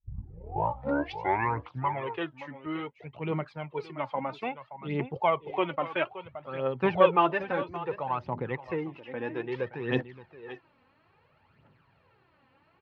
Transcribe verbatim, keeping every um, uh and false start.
Main dans lequel tu peux contrôler au maximum possible l'information. Et pourquoi, pourquoi ne pas le faire? euh, Tu sais, je me demandais si c'était un type de convention collective qu'il fallait donner le T S.